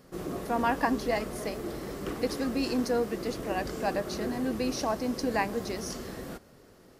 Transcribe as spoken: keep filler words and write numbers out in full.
from our country, I'd say. It will be Indo-British product production and will be shot in two languages.